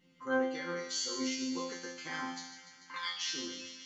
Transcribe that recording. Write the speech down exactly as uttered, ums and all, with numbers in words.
areas. So we should look at the count actually